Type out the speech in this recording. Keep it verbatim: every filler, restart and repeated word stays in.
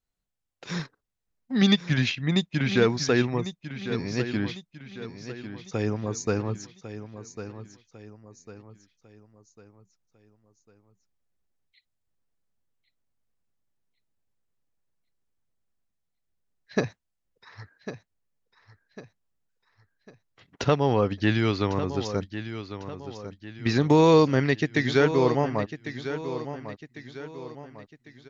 Minik gülüş, minik gülüş ya, Minik bu gülüş, sayılmaz. minik gülüş ya, bu Minik sayılmaz. gülüş. Minik gülüş ya, bu sayılmaz. Sayılmaz, sayılmaz. Sayılmaz, sayılmaz. Sayılmaz, sayılmaz. Sayılmaz, sayılmaz. Sayılmaz, sayılmaz. Tamam abi, geliyor o zaman Tamam hazırsan. abi, geliyor o zaman Tamam hazırsan. abi, geliyor o Bizim zaman bu hazırsan. memlekette Bizim güzel bir bu orman var. memlekette güzel bir orman var. Memlekette güzel bir orman var.